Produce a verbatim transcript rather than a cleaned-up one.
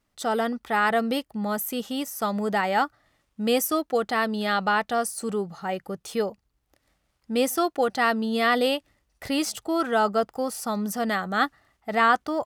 चलन प्रारम्भिक मसिही समुदाय मेसोपोटामियाबाट सुरु भएको थियो, मेसोपोटामियाले ख्रिस्टको रगतको सम्झनामा रातो